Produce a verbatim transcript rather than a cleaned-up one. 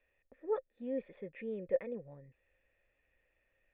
What use is a dream to anyone?